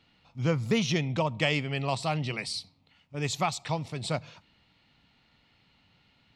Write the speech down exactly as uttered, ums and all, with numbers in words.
the vision God gave him in Los Angeles at this vast conference. Uh,